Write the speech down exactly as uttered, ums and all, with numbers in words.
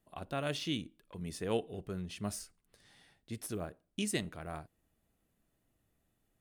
新しいお店をオープンします。実は以前から